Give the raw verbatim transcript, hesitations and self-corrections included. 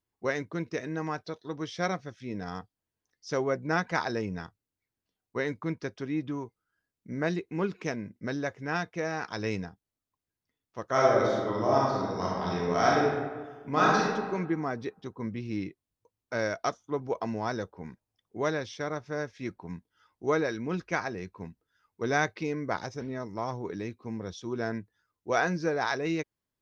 وإن كنت إنما تطلب الشرف فينا سودناك علينا، وإن كنت تريد ملكا ملكناك علينا. فقال رسول الله صلى الله عليه وآله: ما جئتكم بما جئتكم به أطلب أموالكم ولا الشرف فيكم ولا الملك عليكم، ولكن بعثني الله إليكم رسولا وأنزل علي